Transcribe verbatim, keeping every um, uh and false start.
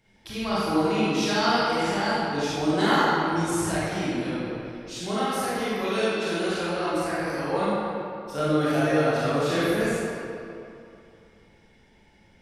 משחקים האחרונים, שער אחד בשמונה משחקים. שמונה משחקים כולל שנה שעברה המשחק האחרון. הפסדנו בחדרה שלוש אפס.